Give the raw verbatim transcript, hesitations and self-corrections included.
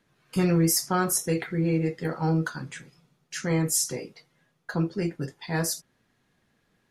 In response, they created their own country, Trans-State, complete with passports